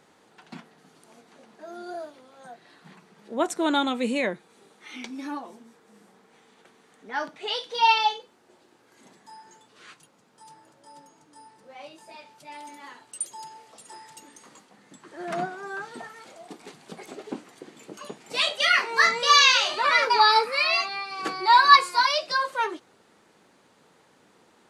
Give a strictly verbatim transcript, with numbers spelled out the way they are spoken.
What's going on over here? No. No peeking! Ready, set, stand up. Jake, you're looking! No, I wasn't. No, I saw you go from